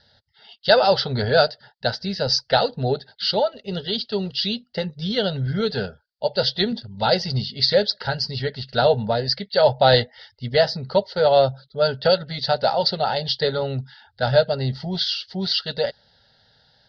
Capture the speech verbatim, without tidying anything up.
Ich habe auch schon gehört, dass dieser Scout-Mode schon in Richtung Cheat tendieren würde. Ob das stimmt, weiß ich nicht. Ich selbst kann es nicht wirklich glauben, weil es gibt ja auch bei diversen Kopfhörer, zum Beispiel Turtle Beach hatte auch so eine Einstellung, da hört man die Fuß, Fußschritte